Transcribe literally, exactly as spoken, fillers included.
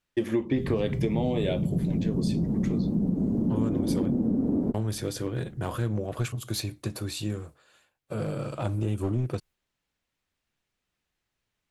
développer correctement et approfondir aussi beaucoup de choses. Ouais, non, mais c'est vrai. Non, mais c'est vrai, c'est vrai. Mais après, bon, après, je pense que c'est peut-être aussi euh, euh, amené à évoluer parce